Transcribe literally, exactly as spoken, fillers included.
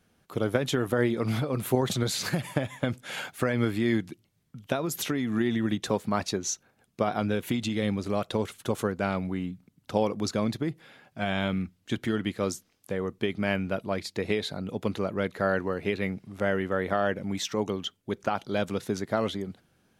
Could I venture a very un- unfortunate frame of view? That was three really, really tough matches, but and the Fiji game was a lot tough, tougher than we thought it was going to be, um, just purely because they were big men that liked to hit, and up until that red card were hitting very, very hard, and we struggled with that level of physicality. And